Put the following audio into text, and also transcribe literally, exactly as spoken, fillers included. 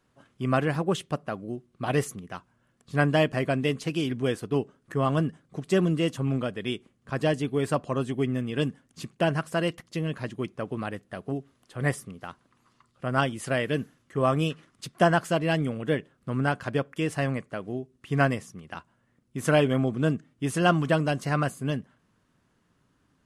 이 말을 하고 싶었다고 말했습니다. 지난달 발간된 책의 일부에서도 교황은 국제문제 전문가들이 가자지구에서 벌어지고 있는 일은 집단 학살의 특징을 가지고 있다고 말했다고 전했습니다. 그러나 이스라엘은 교황이 집단 학살이란 용어를 너무나 가볍게 사용했다고 비난했습니다. 이스라엘 외무부는 이슬람 무장단체 하마스는